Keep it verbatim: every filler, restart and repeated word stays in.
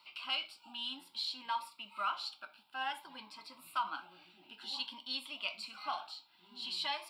Coat means she loves to be brushed but prefers the winter to the summer because she can easily get too hot. She shows